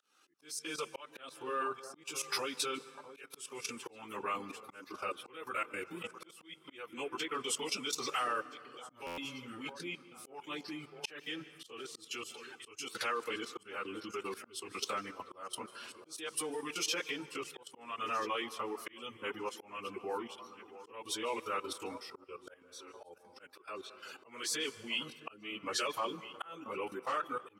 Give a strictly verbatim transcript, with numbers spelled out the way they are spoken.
This is a podcast where we just try to get discussions going around mental health, whatever that may be. This week we have no particular discussion. This is our bi-weekly, fortnightly check-in. So this is just so just to clarify this, because we had a little bit of misunderstanding on the last one. This is the episode where we just check in, just what's going on in our lives, how we're feeling, maybe what's going on in the world. But obviously all of that is done through the lens of mental health. And when I say we, I mean myself, Alan, and my lovely partner in